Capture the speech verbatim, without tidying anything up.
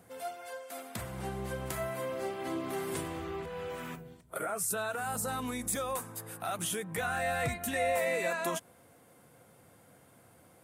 Раз за разом идет, обжигая и тлея то,